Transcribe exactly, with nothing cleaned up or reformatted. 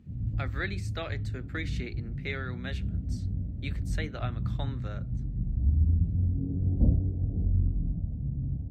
I've really started to appreciate imperial measurements. You could say that I'm a convert.